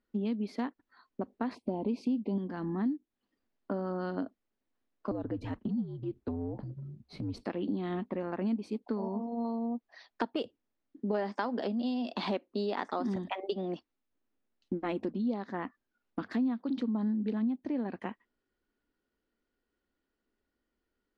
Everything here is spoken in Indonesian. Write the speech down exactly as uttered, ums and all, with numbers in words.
dia bisa lepas dari si genggaman uh, keluarga jahat ini gitu. Si misterinya, thrillernya di situ. Oh, tapi boleh tahu gak ini happy atau sad hmm. ending nih? Nah itu dia Kak. Makanya aku cuman bilangnya thriller Kak.